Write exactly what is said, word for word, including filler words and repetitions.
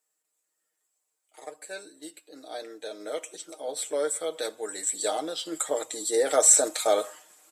Arkel liegt in einem der nördlichen Ausläufer der bolivianischen Cordillera Central.